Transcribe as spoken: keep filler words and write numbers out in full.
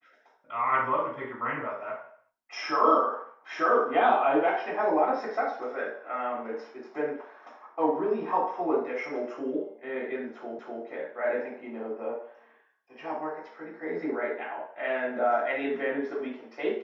I'd love to pick your brain about that. Sure, sure. Yeah, I've actually had a lot of success with it. Um, it's it's been a really helpful additional tool in, in the tool toolkit, right? I think you know the the job market's pretty crazy right now, and uh, any advantage that we can take